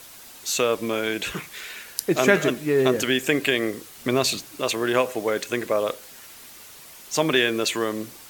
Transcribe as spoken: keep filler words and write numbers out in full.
serve mode. It's and, tragic, and, yeah, yeah. And to be thinking, I mean, that's just, that's a really helpful way to think about it. Somebody in this room